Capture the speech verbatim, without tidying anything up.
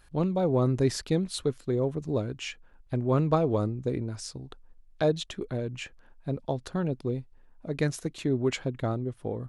One by one they skimmed swiftly over the ledge, and one by one they nestled, edge to edge, and alternately, against the cube which had gone before.